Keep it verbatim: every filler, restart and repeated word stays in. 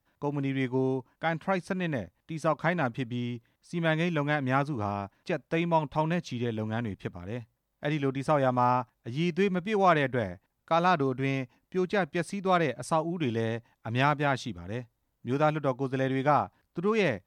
ကုမ္ပဏီတွေကိုကန်ထရိုက်စနစ်နဲ့တည်ဆောက်ခိုင်းတာဖြစ်ပြီးစီမံကိန်းလုပ်ငန်းအများစုဟာကျပ်သိန်းပေါင်းထောင်နဲ့ချီတဲ့လုပ်ငန်းတွေဖြစ်ပါတယ်။အဲဒီလိုတည်ဆောက်ရမှာအရည်အသွေးမပြည့်ဝတဲ့အတွက်ကာလတိုအတွင်းပြိုကျပျက်စီးသွားတဲ့အဆောက်အဦတွေလည်းအများပြားရှိပါတယ်။မြို့သားလွှတ်တော်ကိုယ်စားလှယ်တွေကသူတို့ရဲ့